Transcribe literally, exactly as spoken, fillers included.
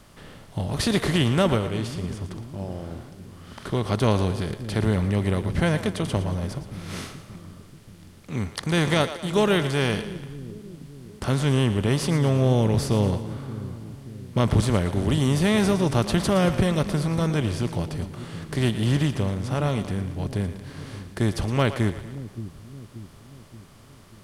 어, 확실히 그게 있나 봐요, 레이싱에서도. 어. 그걸 가져와서 이제 제로의 영역이라고 표현했겠죠, 저 만화에서. 음, 근데 그러니까 이거를 이제 단순히 레이싱 용어로서만 보지 말고 우리 인생에서도 다 칠천 알피엠 같은 순간들이 있을 것 같아요. 그게 일이든 사랑이든 뭐든 그 정말 그